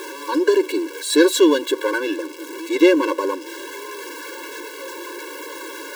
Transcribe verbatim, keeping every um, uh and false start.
అందరికీ శిరస్సు వంచి ప్రణమిల్లాం. ఇదే మన బలం.